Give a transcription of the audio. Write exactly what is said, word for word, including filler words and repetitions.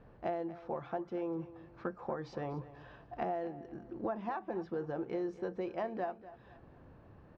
and for hunting, for coursing. And what happens with them is that they end up